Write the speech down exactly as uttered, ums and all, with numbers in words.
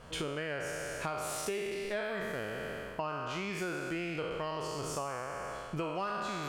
to Emmaus have staked everything on Jesus being the promised Messiah, the one to